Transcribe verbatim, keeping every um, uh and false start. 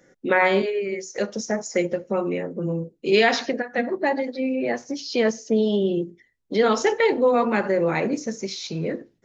Mas eu tô satisfeita com a minha Globo. E acho que dá até vontade de assistir assim. De não, você pegou a Madeline, se assistia?